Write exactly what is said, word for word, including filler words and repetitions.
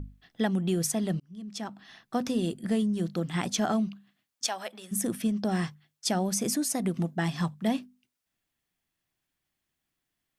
là một điều sai lầm nghiêm trọng, có thể gây nhiều tổn hại cho ông. Cháu hãy đến dự phiên tòa, cháu sẽ rút ra được một bài học đấy.